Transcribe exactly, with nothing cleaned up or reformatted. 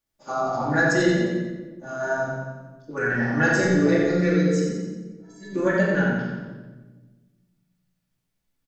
আহ, আমরা যে আহ, কি বলে না, আমরা যে গ্রহের মধ্যে রয়েছি সেই গ্রহটার নাম কি?